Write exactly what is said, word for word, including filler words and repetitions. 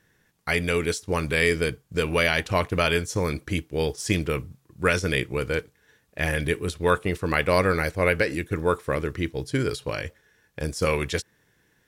I noticed one day that the way I talked about insulin, people seemed to resonate with it, and it was working for my daughter. And I thought, I bet you could work for other people too this way. And so just